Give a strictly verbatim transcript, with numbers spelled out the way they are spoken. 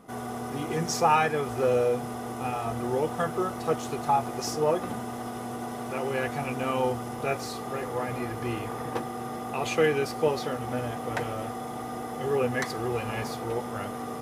the inside of the, uh, the roll crimper touch the top of the slug. That way I kind of know that's right where I need to be. I'll show you this closer in a minute, but uh, it really makes a really nice roll crimp.